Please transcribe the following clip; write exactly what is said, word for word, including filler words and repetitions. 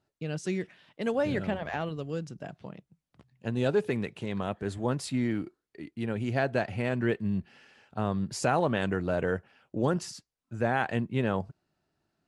you know, so you're in a way yeah. you're kind of out of the woods at that point. And the other thing that came up is once you, you know, he had that handwritten um, salamander letter. Once that, and, you know,